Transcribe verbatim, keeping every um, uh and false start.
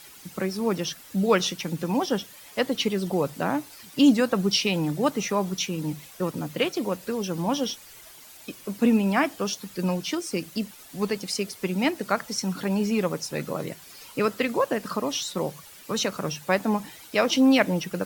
производишь больше, чем ты можешь, это через год, да, и идет обучение, год еще обучения. И вот на третий год ты уже можешь применять то, что ты научился, и вот эти все эксперименты как-то синхронизировать в своей голове. И вот три года – это хороший срок, вообще хороший. Поэтому я очень нервничаю, когда